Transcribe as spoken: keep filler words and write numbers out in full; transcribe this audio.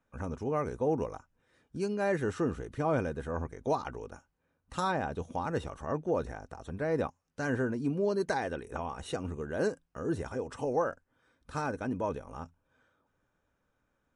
上的竹竿给勾住了，应该是顺水飘下来的时候给挂住的。他呀就划着小船过去，打算摘掉，但是呢一摸那袋子里头啊像是个人，而且还有臭味儿，他就赶紧报警了。